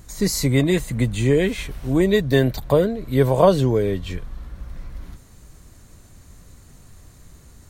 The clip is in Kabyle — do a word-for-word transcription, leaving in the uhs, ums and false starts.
Tissegnit n ǧǧaǧ, win i d-ineṭṭqen yebɣa zzwaǧ.